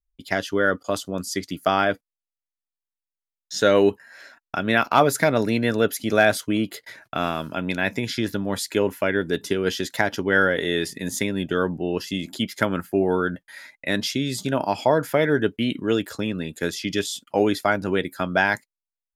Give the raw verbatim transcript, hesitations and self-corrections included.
Cachoeira plus one sixty-five. So, I mean, I, I was kind of leaning Lipski last week. Um, I mean, I think she's the more skilled fighter of the two. It's just Cachoeira is insanely durable. She keeps coming forward, and she's, you know, a hard fighter to beat really cleanly because she just always finds a way to come back.